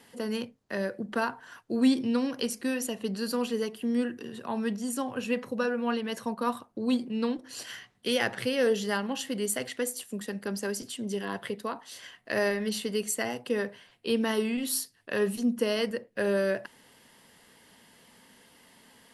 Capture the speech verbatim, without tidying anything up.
cette année euh, ou pas? Oui, non. Est-ce que ça fait deux ans, je les accumule euh, en me disant je vais probablement les mettre encore? Oui, non. Et après, euh, généralement, je fais des sacs. Je sais pas si tu fonctionnes comme ça aussi, tu me diras après toi. Euh, mais je fais des sacs euh, Emmaüs, euh, Vinted, euh,